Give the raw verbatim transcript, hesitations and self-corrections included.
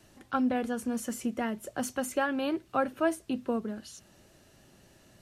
envers les necessitats, especialment orfes i pobres.